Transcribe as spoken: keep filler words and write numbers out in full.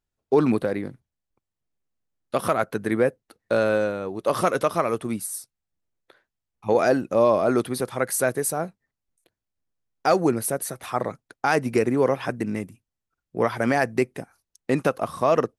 اولمو تقريبا. اتاخر على التدريبات، آه واتاخر اتاخر على الاتوبيس. هو قال اه قال له الاتوبيس هيتحرك الساعه تسعة. اول ما الساعه تسعة اتحرك قعد يجريه وراه لحد النادي، وراح راميه على الدكه. انت اتاخرت